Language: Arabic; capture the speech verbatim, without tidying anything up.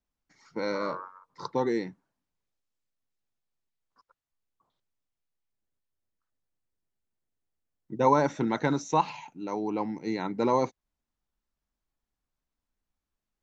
فتختار ايه؟ ده واقف في المكان الصح، لو لو يعني ده لو واقف.